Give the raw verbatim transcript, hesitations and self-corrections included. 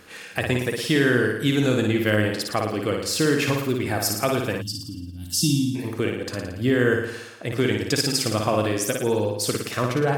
I think that here, even though the new variant is probably going to surge, hopefully we have some other things, including the vaccine, including the time of year, including the distance from the holidays, that will sort of counteract